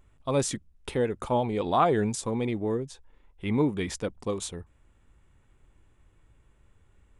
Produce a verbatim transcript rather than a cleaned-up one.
Unless you care to call me a liar in so many words. He moved a step closer.